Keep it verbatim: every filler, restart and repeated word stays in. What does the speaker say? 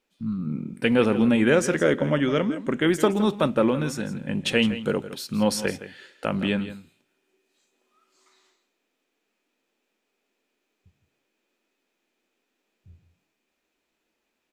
Mm, ¿Tengas alguna idea acerca de cómo ayudarme? Porque he visto algunos pantalones en, en Chain, pero pues no sé. También.